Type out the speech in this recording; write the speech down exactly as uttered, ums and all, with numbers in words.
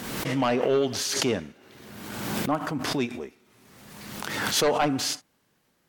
in my old skin. Not completely. So I'm